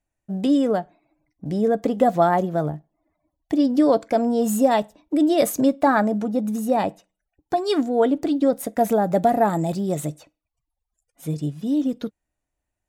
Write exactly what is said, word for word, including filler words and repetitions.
Била, Била приговаривала: «Придет ко мне зять, где сметаны будет взять? Поневоле придется козла да барана резать». Заревели тут